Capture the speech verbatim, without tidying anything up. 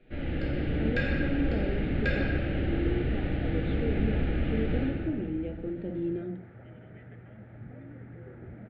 Famiglia contadina.